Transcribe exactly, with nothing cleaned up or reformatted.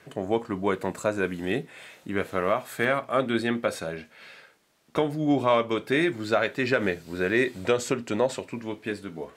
On voit que le bois étant très abîmé, il va falloir faire un deuxième passage. Quand vous rabotez, vous arrêtez jamais. Vous allez d'un seul tenant sur toutes vos pièces de bois.